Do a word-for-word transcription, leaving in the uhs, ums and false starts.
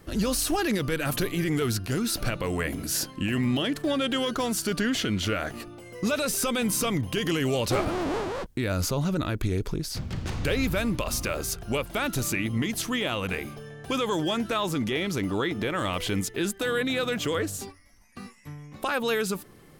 You're sweating a bit after eating those ghost pepper wings. You might want to do a constitution check. Let us summon some giggly water. Yes, I'll have an I P A, please. Dave and Buster's, where fantasy meets reality. With over one thousand games and great dinner options, is there any other choice? Five layers of